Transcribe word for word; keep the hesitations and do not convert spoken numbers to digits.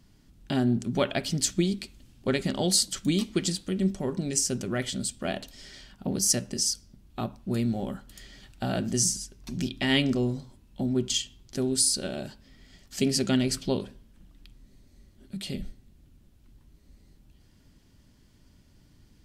And what I can tweak, what I can also tweak, which is pretty important, is the direction spread. I would set this up way more. Uh, this is the angle on which those uh, things are gonna explode. Okay.